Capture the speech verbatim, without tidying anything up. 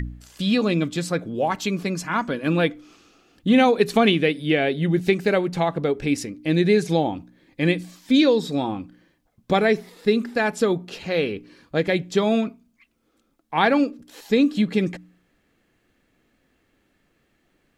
feeling of just like watching things happen. And like, you know, it's funny that yeah, you would think that I would talk about pacing, and it is long and it feels long, but I think that's okay. Like I don't, I don't think you can